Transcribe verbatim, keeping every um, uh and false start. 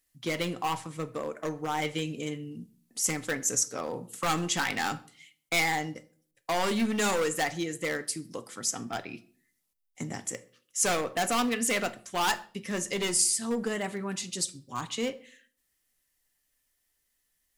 getting off of a boat, arriving in San Francisco from China, and all you know is that he is there to look for somebody, and that's it. So that's all I'm going to say about the plot, because it is so good. Everyone should just watch it.